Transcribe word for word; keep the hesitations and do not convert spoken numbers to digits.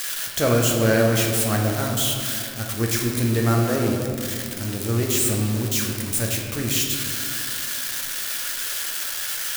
Tell us where we shall find a house at which we can demand aid, and a village from which we can fetch a priest.